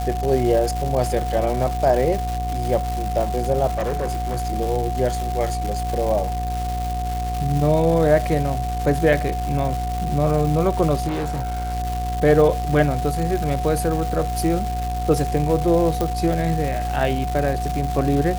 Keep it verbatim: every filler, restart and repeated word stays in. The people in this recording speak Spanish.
te podías como acercar a una pared y apuntar desde la pared, así como estilo Gears of War, si lo has probado. No, vea que no, pues vea que no, no, no lo conocí ese. Pero bueno, entonces ese también puede ser otra opción. Entonces tengo dos opciones de ahí para este tiempo libre.